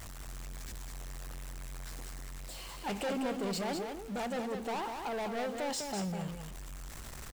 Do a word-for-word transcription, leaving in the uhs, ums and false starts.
Aquell mateix any va debutar a la Volta a Espanya.